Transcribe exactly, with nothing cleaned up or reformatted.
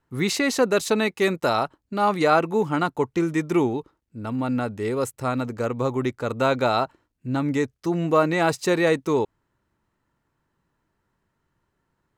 ವಿಶೇಷ ದರ್ಶನಕ್ಕೇಂತ ನಾವ್ ಯಾರ್ಗೂ ಹಣ ಕೊಟ್ಟಿಲ್ದಿದ್ರೂ ನಮ್ಮನ್ನ ದೇವಸ್ಥಾನದ್ ಗರ್ಭಗುಡಿಗ್ ಕರ್ದಾಗ ನಮ್ಗೆ ತುಂಬಾನೇ ಆಶ್ಚರ್ಯ ಆಯ್ತು.